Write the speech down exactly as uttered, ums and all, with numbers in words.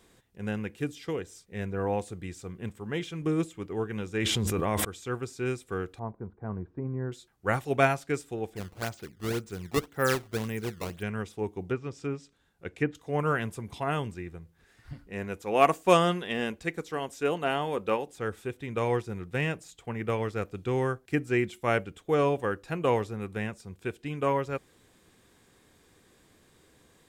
And then the Kids' Choice. And there will also be some information booths with organizations that offer services for Tompkins County seniors, raffle baskets full of fantastic goods and gift cards donated by generous local businesses, a kids' corner, and some clowns even. And it's a lot of fun, and tickets are on sale now. Adults are fifteen dollars in advance, twenty dollars at the door. Kids age five to twelve are ten dollars in advance and fifteen dollars at